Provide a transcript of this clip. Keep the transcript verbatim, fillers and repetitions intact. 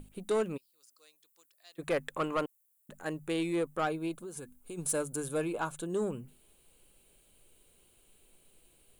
He told me he was going to put etiquette on one side and pay you a private visit himself this very afternoon.